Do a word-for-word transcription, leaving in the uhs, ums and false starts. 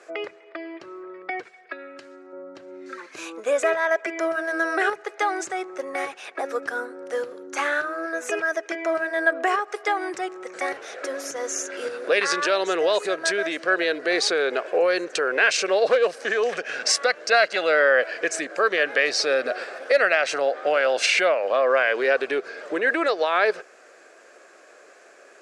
There's a lot of people running around that don't stay the night, never come through town. And some other people running about that don't take the time to assess you. Ladies and gentlemen, welcome to the Permian Basin International Oil Field Spectacular. It's the Permian Basin International Oil Show. All right, we had to do, when you're doing it live,